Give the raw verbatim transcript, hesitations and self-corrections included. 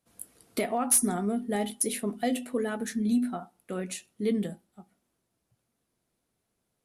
Der Ortsname leitet sich vom altpolabischen "lipa", deutsch „Linde", ab.